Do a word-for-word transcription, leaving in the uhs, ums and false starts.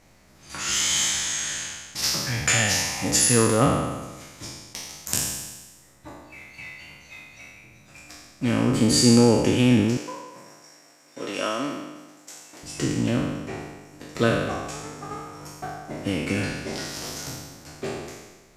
Okay, feel that. Now we can see more of the handle for the arm, sticking out, flat. There you go.